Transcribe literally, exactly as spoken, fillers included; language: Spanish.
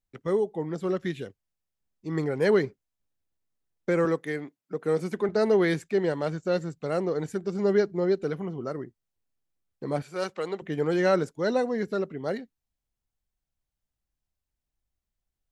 el juego con una sola ficha. Y me engrané, güey. Pero lo que, lo que no te estoy contando, güey, es que mi mamá se estaba desesperando. En ese entonces no había, no había teléfono celular, güey. Mi mamá se estaba esperando porque yo no llegaba a la escuela, güey. Yo estaba en la primaria.